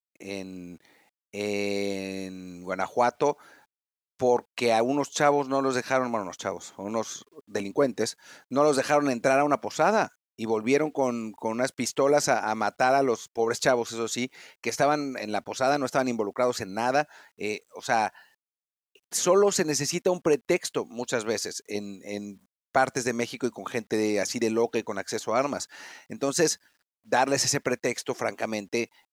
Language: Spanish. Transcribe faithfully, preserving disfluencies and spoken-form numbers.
en, en Guanajuato porque a unos chavos no los dejaron, bueno, unos chavos, a unos delincuentes, no los dejaron entrar a una posada y volvieron con, con unas pistolas a, a matar a los pobres chavos, eso sí, que estaban en la posada, no estaban involucrados en nada, eh, o sea, solo se necesita un pretexto muchas veces en, en partes de México y con gente de, así de loca y con acceso a armas. Entonces, darles ese pretexto, francamente,